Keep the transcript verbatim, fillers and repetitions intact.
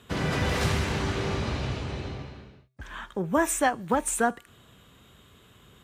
What's up? What's up?